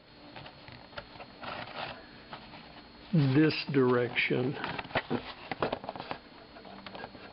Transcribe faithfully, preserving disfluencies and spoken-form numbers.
this direction.